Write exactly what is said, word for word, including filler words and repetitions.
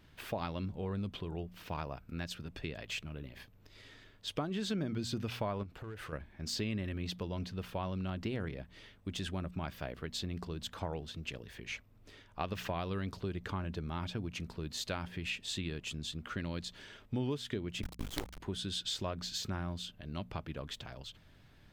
phylum, or in the plural, phyla, and that's with a P H, not an F. Sponges are members of the phylum Porifera, and sea anemones belong to the phylum Cnidaria, which is one of my favourites and includes corals and jellyfish. Other phyla include Echinodermata, which includes starfish, sea urchins and crinoids, Mollusca, which includes octopuses, slugs, snails, and not puppy dogs' tails.